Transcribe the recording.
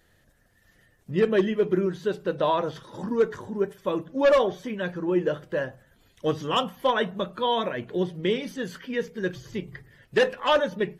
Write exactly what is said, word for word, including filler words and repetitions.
Nee, my liewe broer en suster, daar is groot, groot fout. Oral sien ek rooi ligte. Ons land val uit mekaar uit. Ons mense is geestelik siek. Dit alles met